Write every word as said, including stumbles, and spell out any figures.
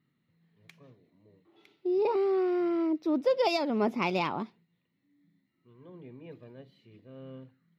怪我木。呀，煮这个要什么材料啊？你弄点面粉来洗的。